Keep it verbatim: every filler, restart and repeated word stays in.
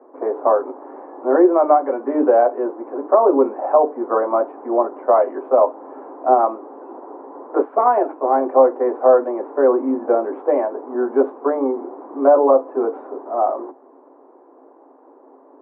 case hardened. And the reason I'm not going to do that is because it probably wouldn't help you very much if you wanted to try it yourself. Um, the science behind color case hardening is fairly easy to understand. You're just bringing metal up to its um,